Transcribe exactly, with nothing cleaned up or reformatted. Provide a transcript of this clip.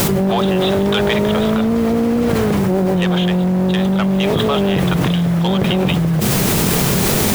восемьдесят вдоль перекрестка. Лево шесть. Через трамплин усложняется путь. Полудлинный.